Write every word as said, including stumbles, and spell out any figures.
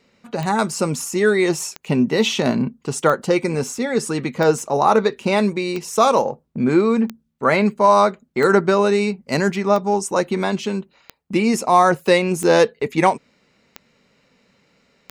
to have some serious condition to start taking this seriously, because a lot of it can be subtle. Mood, brain fog, irritability, energy levels, like you mentioned. These are things that if you don't